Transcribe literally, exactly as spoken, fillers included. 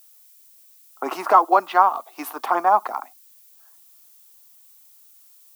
Like, he's got one job. He's the timeout guy.